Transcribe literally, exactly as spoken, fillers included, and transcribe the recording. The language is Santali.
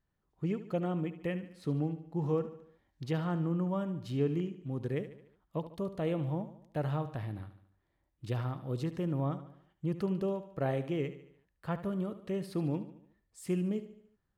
ᱦᱩᱭᱩᱜ ᱠᱟᱱᱟ ᱢᱤᱫᱴᱮᱱ ᱥᱩᱢᱩᱝ ᱠᱩᱦᱚᱨ ᱡᱟᱦᱟᱸ ᱱᱩᱱᱩᱣᱟᱱ ᱡᱤᱭᱟᱹᱞᱤ ᱢᱩᱫᱽᱨᱮ ᱚᱠᱛᱚ ᱛᱟᱭᱚᱢ ᱦᱚᱸ ᱴᱟᱨᱦᱟᱣ ᱛᱟᱦᱮᱱᱟ, ᱡᱟᱦᱟᱸ ᱚᱡᱮᱛᱮ ᱱᱚᱣᱟ ᱧᱩᱛᱩᱢ ᱫᱚ ᱯᱨᱟᱭᱜᱮ ᱠᱷᱟᱴᱚ ᱧᱚᱜ ᱛᱮ ᱥᱩᱢᱩᱝ ᱥᱤᱞᱢᱤᱠ